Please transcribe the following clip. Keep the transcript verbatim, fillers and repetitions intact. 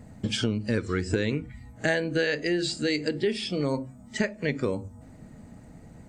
mention everything, and there is the additional technical